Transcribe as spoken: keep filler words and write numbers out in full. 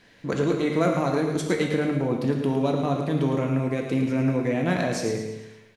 जब एक बार भाग रहे उसको एक रन बोलते हैं, जब दो बार भागते हैं दो रन हो गया, तीन रन हो गया ना, ऐसे।